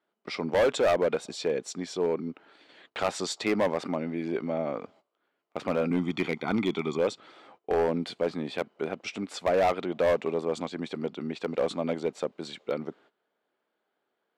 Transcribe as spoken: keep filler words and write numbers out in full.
schon wollte, aber das ist ja jetzt nicht so ein krasses Thema, was man irgendwie immer, was man dann irgendwie direkt angeht oder sowas. Und weiß nicht, ich habe, es hat bestimmt zwei Jahre gedauert oder sowas, nachdem ich damit, mich damit auseinandergesetzt habe, bis ich dann wirklich